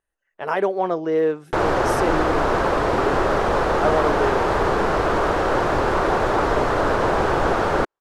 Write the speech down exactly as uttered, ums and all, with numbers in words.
And I don't want to live in a city. I want to live